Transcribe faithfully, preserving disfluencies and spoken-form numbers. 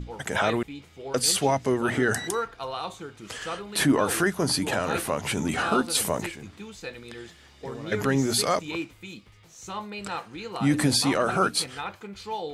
or okay, how do we, let's swap over here work allows her to, suddenly to our frequency counter function, the Hertz function. Or I bring this up, feet. Some may not realize you can see our Hertz.